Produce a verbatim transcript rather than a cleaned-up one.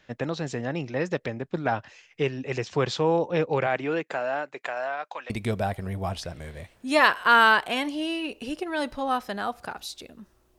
nos enseñan inglés, depende pues la, el, el esfuerzo eh, horario de cada, de cada colegio. To go back and rewatch that movie. Yeah, uh, and he, he can really pull off an elf costume.